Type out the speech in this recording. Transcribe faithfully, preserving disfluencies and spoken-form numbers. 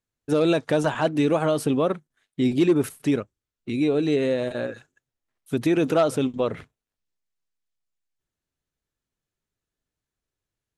عايز اقول لك كذا حد يروح راس البر يجي لي بفطيره، يجي يقول لي آه، فطيره راس البر.